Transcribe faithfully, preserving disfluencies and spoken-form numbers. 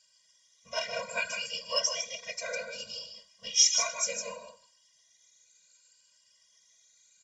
My home country, it was in Equatorial Guinea, which got zero.